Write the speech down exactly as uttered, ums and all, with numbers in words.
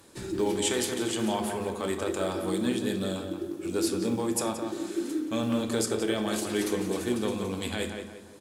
două mii șaisprezece mă aflu în localitatea Voinești, din județul Dâmbovița, în crescătoria maestrului Corumbăfil, domnul Mihai